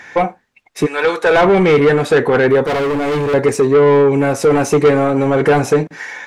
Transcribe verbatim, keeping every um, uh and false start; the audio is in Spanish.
Si no le gusta el agua, me iría, no sé, correría para alguna isla, qué sé yo, una zona así que no, no me alcancen.